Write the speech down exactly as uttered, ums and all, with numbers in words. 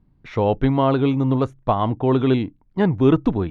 Shopping മാളുകളിൽ നിന്നുള്ള spam കോളുകളിൽ ഞാൻ വെറുത്തുപോയി.